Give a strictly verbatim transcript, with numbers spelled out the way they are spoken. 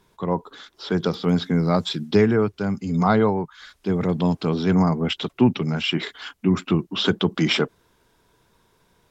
крок Света Slovenske organizácie deli o tem i majú tie vrednote oziroma v štatutu našich društv vse to píše.